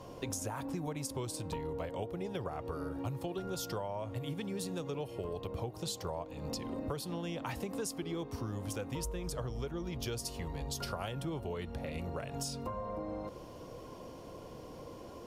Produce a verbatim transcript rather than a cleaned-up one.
exactly what he's supposed to do by opening the wrapper, unfolding the straw, and even using the little hole to poke the straw into. Personally, I think this video proves that these things are literally just humans trying to avoid paying rent.